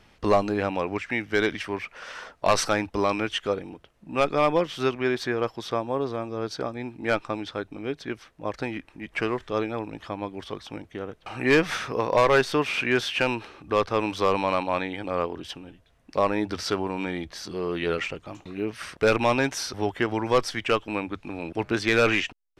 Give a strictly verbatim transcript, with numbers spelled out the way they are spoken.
պլանների համար, ոչ մի վերել ինչ-որ ազգային պլաններ չկար իմ մոտ։ Բնականաբար ձեռք բերեցի հեռախոսահամարը, զանգարեցի, անին միանգամից հայտնվեց եւ արդեն չորրորդ տարին է, որ մենք համագործակցում ենք իրար հետ։ Եվ առ այսօր ես չեմ դադարում զարմանամ Անի հնարավորություններից, Անիի դրսևորումներից երաժշտական եւ պերմանենտ ոգևորված վիճակում եմ գտնվում, որպես երաժիշտ։